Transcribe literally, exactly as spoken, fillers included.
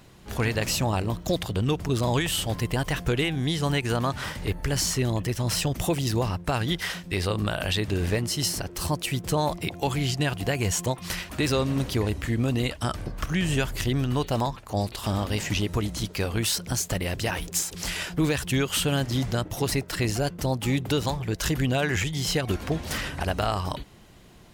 Projets d'action à l'encontre d'un opposant russe ont été interpellés, mis en examen et placés en détention provisoire à Paris. Des hommes âgés de vingt-six à trente-huit ans et originaires du Daghestan. Des hommes qui auraient pu mener un ou plusieurs crimes, notamment contre un réfugié politique russe installé à Biarritz. L'ouverture ce lundi d'un procès très attendu devant le tribunal judiciaire de Pau. À la barre